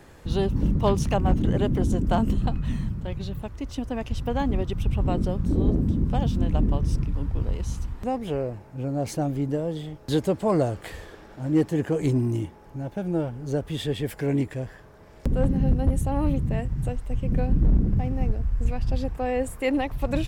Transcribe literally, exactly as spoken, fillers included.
że Polska ma reprezentanta. Także faktycznie tam jakieś badanie będzie przeprowadzał, to ważne dla Polski w ogóle jest. Dobrze, że nas tam widać, że to Polak, a nie tylko inni. Na pewno zapisze się w kronikach. To jest na pewno niesamowite, coś takiego fajnego. Zwłaszcza, że to jest jednak podróż